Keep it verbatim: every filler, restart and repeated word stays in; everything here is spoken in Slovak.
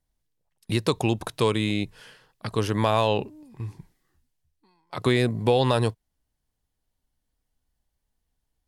je to klub, ktorý akože mal, ako je, bol na ňo